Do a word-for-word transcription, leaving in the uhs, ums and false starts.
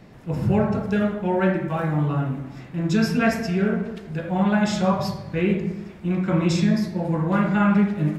A fourth of them already buy online. And just last year, the online shops paid in commissions over one hundred